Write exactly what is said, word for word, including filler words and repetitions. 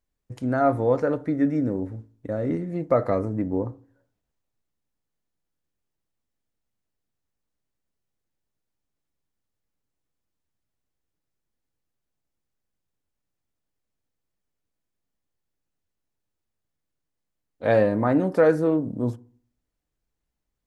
Que na volta ela pediu de novo. E aí vim pra casa de boa. É, mas não traz o, os